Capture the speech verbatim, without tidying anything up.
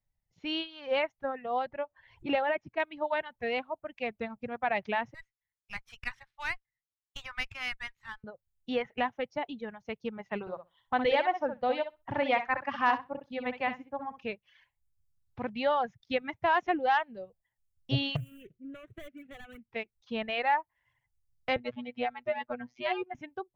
sí, esto, lo otro. Y luego la chica me dijo, bueno, te dejo porque tengo que irme para clases. La chica se fue y yo me quedé pensando, y es la fecha y yo no sé quién me saludó. Cuando ella me soltó, yo reía carcajadas porque yo me quedé así como que, por Dios, ¿quién me estaba saludando? Y no sé sinceramente quién era, él definitivamente me conocía y me siento un